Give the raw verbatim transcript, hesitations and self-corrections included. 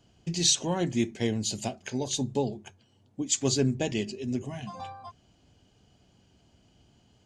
He described the appearance of that colossal bulk which was embedded in the ground.